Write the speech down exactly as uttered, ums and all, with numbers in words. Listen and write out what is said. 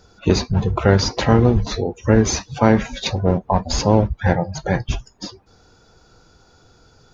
His middle class struggled to raise five children on a sole parent's pension.